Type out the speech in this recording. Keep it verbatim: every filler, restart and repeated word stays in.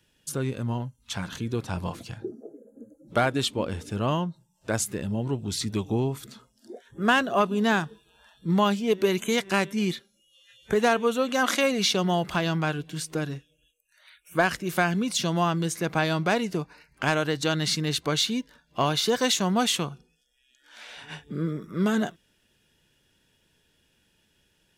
دستای امام چرخید و طواف کرد. بعدش با احترام دست امام رو بوسید و گفت من آبینم، ماهی برکه قدیر. پدر بزرگم خیلی شما و پیامبر رو دوست داره. وقتی فهمید شما هم مثل پیامبرید و قرار جانشینش باشید عاشق شما شد. من